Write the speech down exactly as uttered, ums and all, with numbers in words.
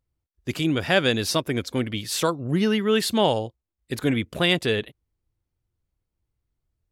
The kingdom of heaven is something that's going to be start really, really small. It's going to be planted.